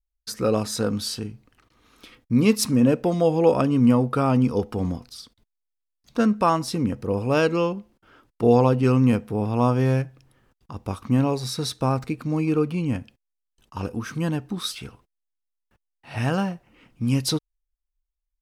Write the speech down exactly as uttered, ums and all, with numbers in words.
myslela jsem si. Nic mi nepomohlo ani mňaukání o pomoc. Ten pán si mě prohlédl, pohladil mě po hlavě a pak mě dal zase zpátky k mojí rodině, ale už mě nepustil. Hele, něco